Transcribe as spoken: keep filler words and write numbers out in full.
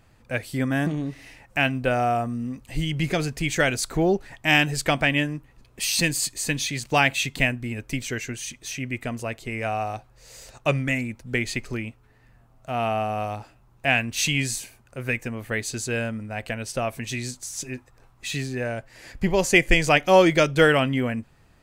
a human. Mm-hmm. And um, he becomes a teacher at a school, and his companion, since since she's black, she can't be a teacher, so she, she becomes like a uh, a maid, basically. Uh, and she's a victim of racism and that kind of stuff. And she's she's uh, people say things like, "Oh, you got dirt on you," and